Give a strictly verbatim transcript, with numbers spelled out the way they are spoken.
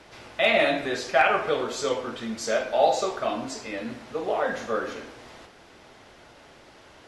And this Caterpillar silk routine set also comes in the large version.